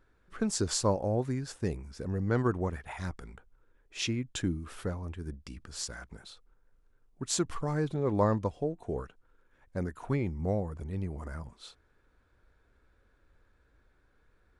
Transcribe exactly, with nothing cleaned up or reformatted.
The princess saw all these things and remembered what had happened. She, too, fell into the deepest sadness, which surprised and alarmed the whole court, and the queen more than anyone else.